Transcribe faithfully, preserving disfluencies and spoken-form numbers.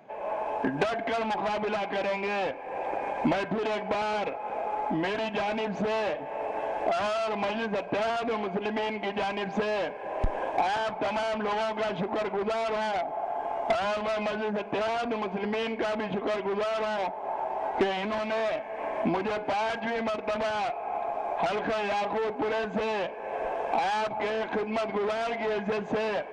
डटकर मुकाबला करेंगे। मैं फिर एक बार मेरी जानिब से और मजलिस इत्तेहाद मुस्लिमीन की जानिब से आप तमाम लोगों का शुक्रगुजार हूं और मैं मजलिस इत्तेहाद मुस्लिमीन का भी शुक्रगुजार हूं कि इन्होंने मुझे पांचवी मरतबा हल्का याकूतपुरे से आपके खिदमत गुजार की हैसियत से